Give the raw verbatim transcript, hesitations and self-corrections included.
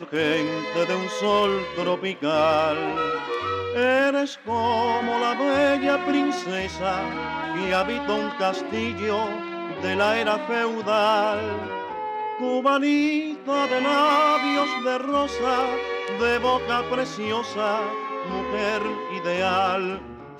Gente de un sol tropical, eres como la bella princesa que habita un castillo de la era feudal. Cubanita de labios de rosa, de boca preciosa, mujer ideal.